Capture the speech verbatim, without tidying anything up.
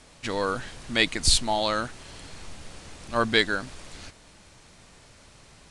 or make it smaller or bigger.